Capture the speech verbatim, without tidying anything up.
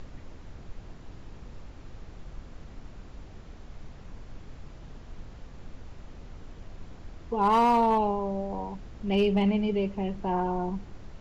Wow! नहीं, मैंने नहीं देखा ऐसा।